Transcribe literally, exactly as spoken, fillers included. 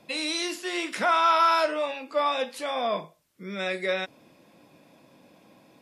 Isi karum kocho mega